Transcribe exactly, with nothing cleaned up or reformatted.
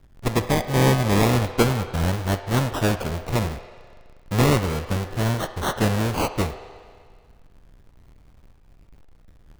The fat man William Birmingham had one token tenant. Neither of them passed the stimulus stick.